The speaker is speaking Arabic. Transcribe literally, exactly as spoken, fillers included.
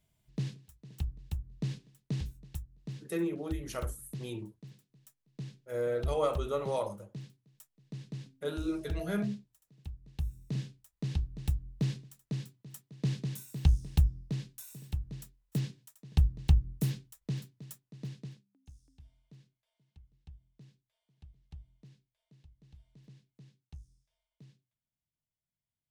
التاني يقولي مش عارف مين، آه، اللي هو بيضان ورا ده. ال- المهم